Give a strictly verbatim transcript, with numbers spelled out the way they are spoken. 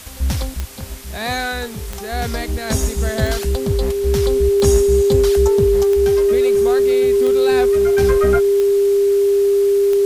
And uh, McNasty perhaps. Phoenix Marky to the left.